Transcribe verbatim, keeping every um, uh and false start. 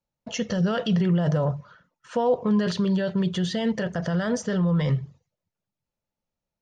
Xutador i driblador, fou un dels millors mitjoscentres catalans del moment.